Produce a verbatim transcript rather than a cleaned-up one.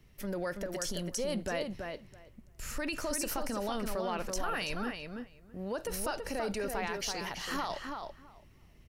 from the work from that the, the team, that the team did, did, but, but pretty close pretty to fucking close alone, to fucking for, alone a for a lot of the time. time. What the what fuck the could fuck I do if I actually had help? help?